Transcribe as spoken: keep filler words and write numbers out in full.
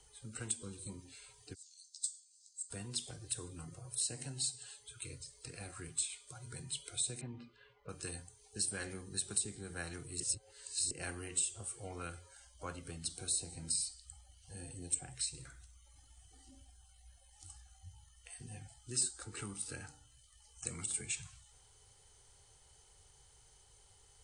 So in principle, you can divide bends by the total number of seconds to get the average body bends per second. But the this value, this particular value, is the average of all the body bends per seconds uh, in the tracks here. And uh, this concludes the demonstration.